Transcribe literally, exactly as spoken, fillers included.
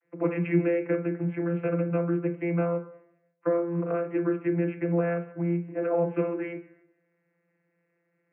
What did you make of the consumer sentiment numbers that came out from uh, University of Michigan last week, and also the